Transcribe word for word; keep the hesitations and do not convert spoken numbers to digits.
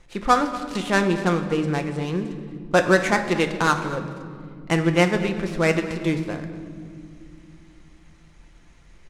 She promised to show me some of these magazines, but retracted it afterwards, and would never be persuaded to do so.